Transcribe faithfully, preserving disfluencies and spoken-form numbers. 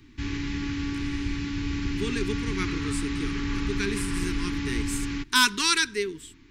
Vou, ler, vou provar para você aqui, ó. Apocalipse dezenove, dez. Adora a Deus.